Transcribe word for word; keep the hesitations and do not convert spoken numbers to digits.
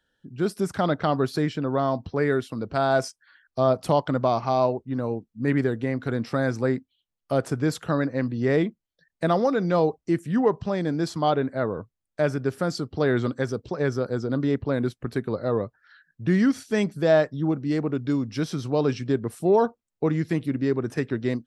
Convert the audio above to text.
just this kind of conversation around players from the past, uh, talking about how, you know, maybe their game couldn't translate uh, to this current N B A. And I want to know, if you were playing in this modern era as a defensive player, as a as a as an N B A player in this particular era, do you think that you would be able to do just as well as you did before, or do you think you'd be able to take your game